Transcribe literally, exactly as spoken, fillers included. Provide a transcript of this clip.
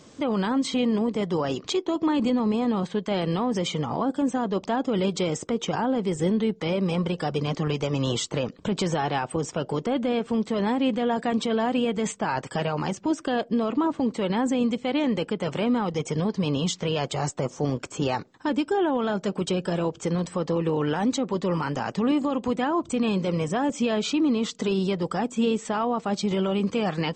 de un an și nu de doi, ci tocmai din o mie nouă sute nouăzeci și nouă, când s-a adoptat o lege specială vizându-i pe membrii Cabinetului de Miniștri. Precizarea a fost făcută de funcționarii de la Cancelarie de Stat, care au mai spus că norma funcționează indiferent de câtă vreme au deținut miniștrii această funcție. Adică, la oaltă cu cei care au obținut fotoliul la începutul mandatului, vor putea obține indemnizația și miniștrii Educației sau Afacerilor Interne,